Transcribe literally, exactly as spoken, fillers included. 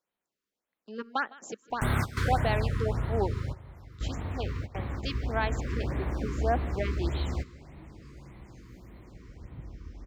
lemak siput, strawberry tofu, cheesecake, and steamed rice cake with preserved radish.